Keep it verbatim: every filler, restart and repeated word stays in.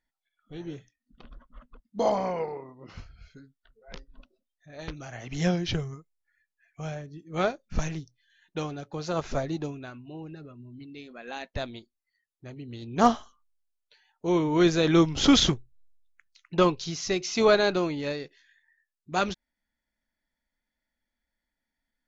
maybe. Boom. Maravilloso. Ouais, Fali. Donc, on a causé à Fali, donc on a mona, bah, mon mine, bah, là, t'as mis. Mais non. Oh, oui, c'est l'homme sous-sous. Donc, qui sexy, wana, donc, il y a. Bam.